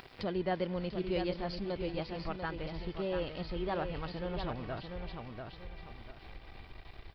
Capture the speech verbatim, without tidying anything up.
actualidad del municipio y estas noticias importantes, así que enseguida lo hacemos en unos segundos.